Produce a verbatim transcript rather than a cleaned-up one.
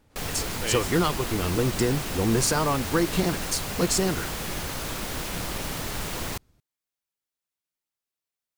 So if you're not looking on LinkedIn, you'll miss out on great candidates like Sandra.